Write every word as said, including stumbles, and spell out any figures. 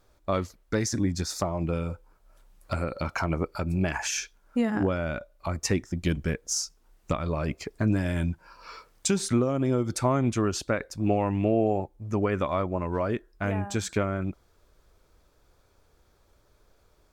I've basically just found a a, a kind of a mesh yeah. where I take the good bits that I like, and then just learning over time to respect more and more the way that I want to write, and yeah. just going,